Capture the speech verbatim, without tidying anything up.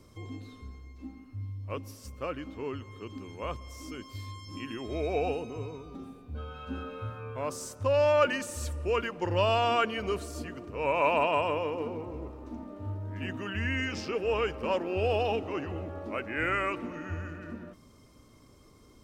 Отстали только двадцать миллионов. Остались в поле брани навсегда. Легли живой дорогою победы.